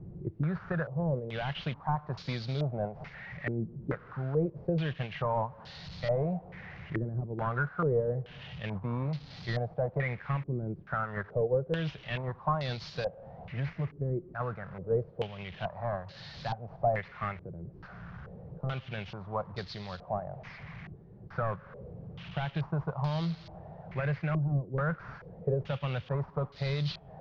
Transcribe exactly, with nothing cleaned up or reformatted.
If you sit at home and you actually practice these movements and get great scissor control, A, you're going to have a longer career, and B, you're going to start getting compliments from your coworkers and your clients that you just look very elegant and graceful when you cut hair. That inspires confidence. Confidence is what gets you more clients. So practice this at home. Let us know how it works. Hit us up on the Facebook page.